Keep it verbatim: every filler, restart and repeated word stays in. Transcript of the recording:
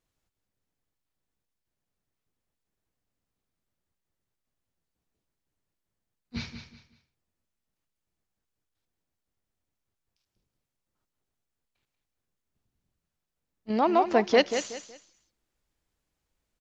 Non, non, t'inquiète.